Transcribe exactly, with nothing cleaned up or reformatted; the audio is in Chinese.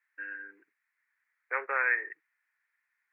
嗯，像在